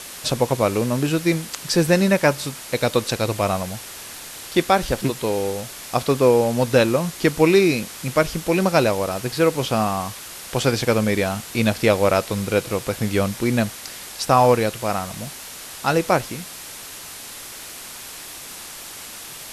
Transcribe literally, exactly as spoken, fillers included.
από κάπου αλλού, νομίζω ότι ξέρεις, δεν είναι εκατό τοις εκατό παράνομο. Και υπάρχει αυτό το, αυτό το μοντέλο και πολύ, υπάρχει πολύ μεγάλη αγορά. Δεν ξέρω πόσα, πόσα δισεκατομμύρια είναι αυτή η αγορά των retro παιχνιδιών που είναι στα όρια του παράνομου, αλλά υπάρχει.